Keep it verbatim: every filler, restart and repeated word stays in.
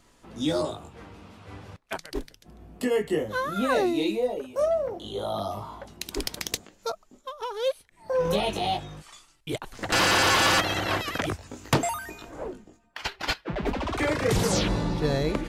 Yeah. Keke. Yeah, yeah, yeah, yeah. Yeah. Keke. Yeah. Keke. Jay.